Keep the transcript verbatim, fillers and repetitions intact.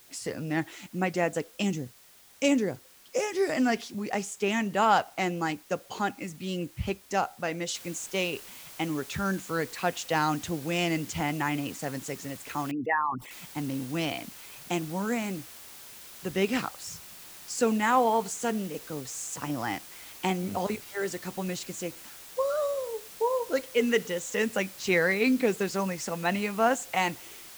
sitting there. And my dad's like, Andrea, Andrea, Andrea. And like, we, I stand up and like the punt is being picked up by Michigan State and returned for a touchdown to win in ten, nine, eight, seven, six. And it's counting down and they win. And we're in the big house. So now all of a sudden it goes silent. And all you hear is a couple of Michigan State, woo, woo, like in the distance, like cheering because there's only so many of us. And